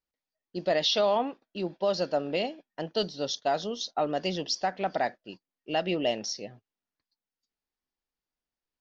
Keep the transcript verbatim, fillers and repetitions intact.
I per això hom hi oposa també, en tots dos casos, el mateix obstacle pràctic: la violència.